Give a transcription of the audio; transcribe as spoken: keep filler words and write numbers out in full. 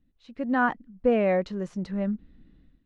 She could not bear to listen to him.